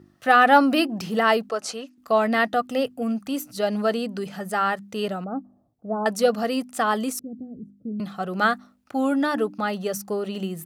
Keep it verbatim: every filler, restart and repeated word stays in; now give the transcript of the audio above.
प्रारम्भिक ढिलाइपछि, कर्नाटकले उन्तिस जनवरी दुई हजार तेह्रमा राज्यभरि चालिसवटा स्क्रिनहरूमा पूर्ण रूपमा यसको रिलिज